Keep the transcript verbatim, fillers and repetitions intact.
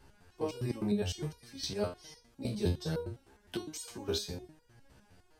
Posa d'il·luminació artificial mitjançant tubs fluorescents.